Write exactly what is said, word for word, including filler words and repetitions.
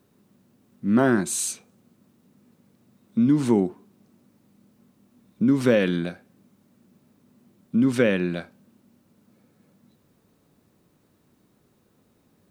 mince, nouveau, nouvelle, nouvelle.